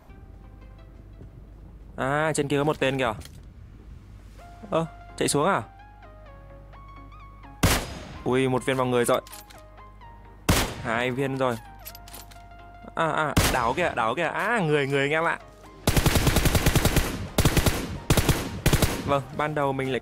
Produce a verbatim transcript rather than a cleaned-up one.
À, trên kia có một tên kìa. Ơ, chạy xuống à? Ui, một viên vào người rồi. Hai viên rồi. À, à, đảo kìa, đảo kìa. À, người, người anh em ạ. Vâng, ban đầu mình lại